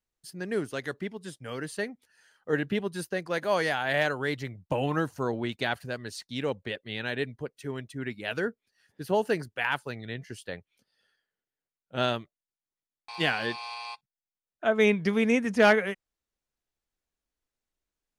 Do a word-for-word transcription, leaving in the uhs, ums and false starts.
in the news? Like, are people just noticing? Or did people just think like, oh, yeah, I had a raging boner for a week after that mosquito bit me and I didn't put two and two together? This whole thing's baffling and interesting. Um, yeah. It, I mean, do we need to talk?